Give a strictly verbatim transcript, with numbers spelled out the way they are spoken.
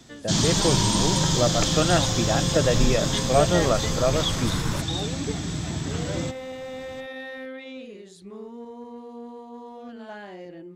També fos nul la persona aspirant quedaria exclosa de les proves físiques.